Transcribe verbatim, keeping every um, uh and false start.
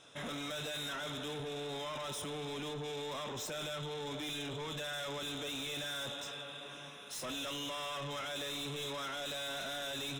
محمدا عبده ورسوله أرسله بالهدى والبينات، صلى الله عليه وعلى آله